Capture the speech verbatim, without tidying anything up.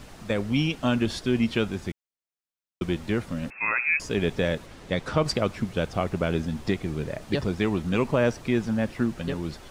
that we understood each other a little bit different. Say that that that Cub Scout troop that I talked about is indicative of that, because yep. there was middle class kids in that troop, and yep. there was